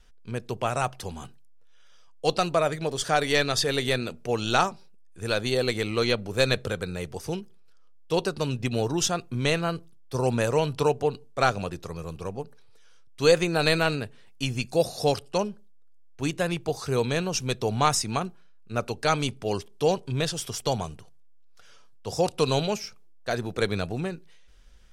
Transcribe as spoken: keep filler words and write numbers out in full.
με το παράπτωμα. Όταν παραδείγματος χάρη ένας έλεγε πολλά, δηλαδή έλεγε λόγια που δεν έπρεπε να υποθούν, τότε τον τιμωρούσαν με έναν τρομερόν τρόπο, πράγματι τρομερόν τρόπο, του έδιναν έναν ειδικό χόρτον που ήταν υποχρεωμένος με το μάσιμαν να το κάνει πολτό μέσα στο στόμα του. Το χόρτον όμως, κάτι που πρέπει να πούμε,